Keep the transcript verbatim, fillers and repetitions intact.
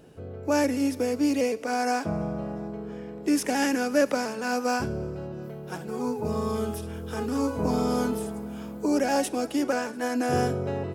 Why this baby they para? This kind of a palava. I know once, I know once. Ura smoky banana.